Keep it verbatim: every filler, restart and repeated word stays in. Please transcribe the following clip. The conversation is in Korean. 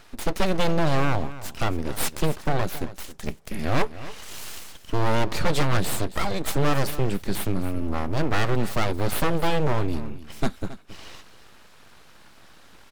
선택이 있나요? 축하합니다. 치킨 콜라 세트 드릴게요. 또 표정아씨 빨리 주말 왔으면 좋겠으면 하는 마음에 마룬 파이브의 Sunday Morning